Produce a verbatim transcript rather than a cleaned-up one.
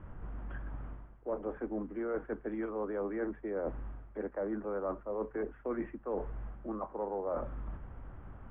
Cuando se cumplió ese periodo de audiencia, el Cabildo de Lanzarote solicitó una prórroga